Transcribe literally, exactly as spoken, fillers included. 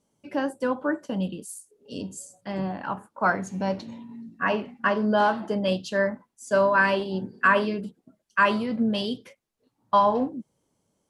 because the opportunities, it's uh, of course, but i i love the nature, so i i would i would make all